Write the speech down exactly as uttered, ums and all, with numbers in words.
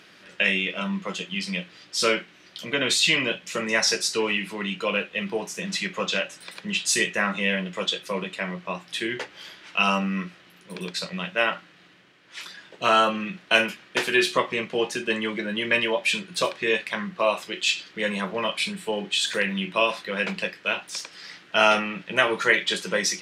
a um, project using it. So I'm going to assume that from the asset store you've already got it imported into your project, and you should see it down here in the project folder, camera path two. Um, it will look something like that. Um, and if it is properly imported, then you'll get a new menu option at the top here, camera path, which we only have one option for, which is create a new path. Go ahead and click that. Um, and that will create just a basic